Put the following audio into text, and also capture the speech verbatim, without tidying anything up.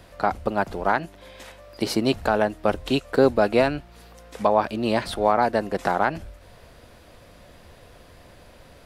pengaturan. Di sini kalian pergi ke bagian bawah ini ya, suara dan getaran.